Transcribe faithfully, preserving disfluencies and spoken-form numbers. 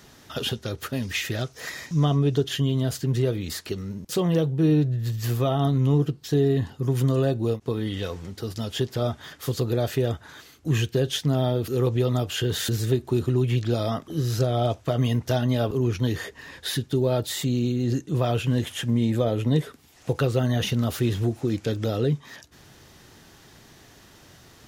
że tak powiem, w świat, mamy do czynienia z tym zjawiskiem. Są jakby dwa nurty równoległe, powiedziałbym. To znaczy ta fotografia użyteczna, robiona przez zwykłych ludzi dla zapamiętania różnych sytuacji ważnych czy mniej ważnych, pokazania się na Facebooku i tak dalej.